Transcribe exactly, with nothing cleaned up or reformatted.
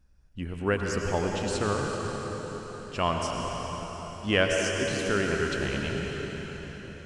You have read his apology, sir? Johnson. Yes, it is very entertaining.